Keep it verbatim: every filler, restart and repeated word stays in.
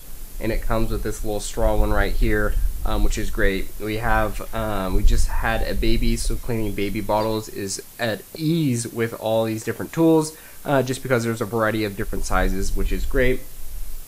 and it comes with this little straw one right here, um, which is great. We have um, we just had a baby, so cleaning baby bottles is at ease with all these different tools, uh, just because there's a variety of different sizes, which is great.